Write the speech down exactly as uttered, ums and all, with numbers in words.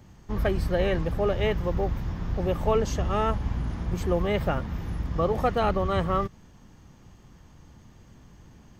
עמך ישראל בכל העת ובכל שעה בשלומך. ברוך אתה אדוני